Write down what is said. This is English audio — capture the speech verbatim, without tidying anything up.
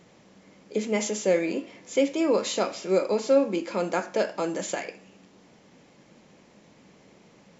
If necessary, safety workshops will also be conducted on the site